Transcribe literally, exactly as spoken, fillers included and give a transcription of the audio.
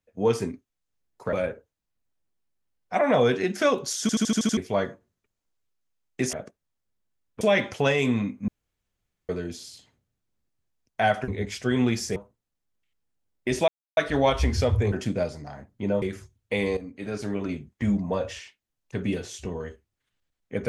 It wasn't crap, but I don't know. It, it felt super, super, super like it's like playing Brothers after extremely simple. It's like, like you're watching something in two thousand nine, you know, and it doesn't really do much to be a story. If